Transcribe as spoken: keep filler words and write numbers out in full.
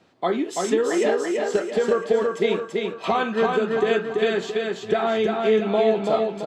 Are you serious? serious? September fourteenth, hundreds of dead fish dying in Malta.